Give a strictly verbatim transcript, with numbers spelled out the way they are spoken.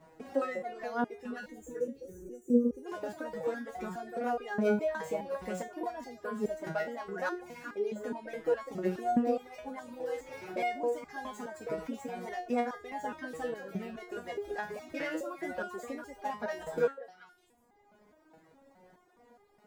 vectores de una máquina que se los que se fueron desplazando rápidamente hacia los que sentimos entonces hacia el Valle de Aburrá. En este momento la temperatura tiene unas nubes eh, muy cercanas a la superficie de la Tierra, apenas alcanzan los dos mil metros de altura. Y revisamos entonces qué nos espera para las próximas